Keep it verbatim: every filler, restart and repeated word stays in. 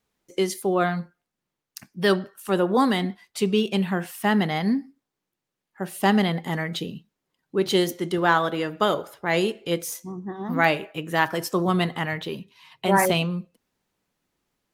is for the for the woman to be in her feminine, her feminine energy, which is the duality of both, right? It's mm-hmm. right, exactly. It's the woman energy. And right. same